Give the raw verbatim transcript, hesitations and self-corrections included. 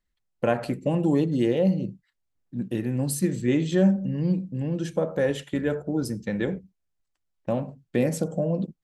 para que quando ele erre, ele não se veja num, num dos papéis que ele acusa, entendeu? Então, pensa como